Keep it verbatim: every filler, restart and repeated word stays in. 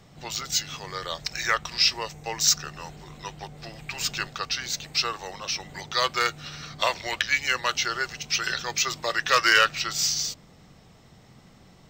Pozycji cholera, jak ruszyła w Polskę, no, no pod Półtuskiem Kaczyński przerwał naszą blokadę, a w Modlinie Macierewicz przejechał przez barykadę jak przez